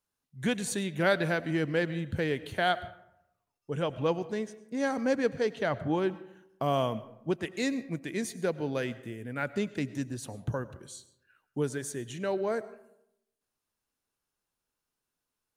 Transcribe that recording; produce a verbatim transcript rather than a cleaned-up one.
Good to see you. Glad to have you here. Maybe pay a cap would help level things. Yeah, maybe a pay cap would. Um, what the N, what the N C double A did, and I think they did this on purpose, was they said, you know what?